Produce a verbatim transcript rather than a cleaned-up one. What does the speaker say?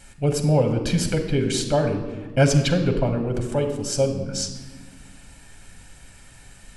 What's more, the two spectators started as he turned upon her with a frightful suddenness.